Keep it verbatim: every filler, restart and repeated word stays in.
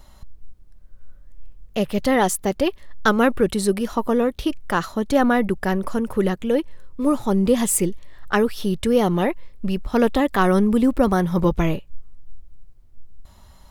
একেটা ৰাস্তাতে আমাৰ প্ৰতিযোগীসকলৰ ঠিক কাষতে আমাৰ দোকানখন খোলাক লৈ মোৰ সন্দেহ আছিল আৰু সেইটোৱে আমাৰ বিফলতাৰ কাৰণ বুলিও প্ৰমাণ হ'ব পাৰে।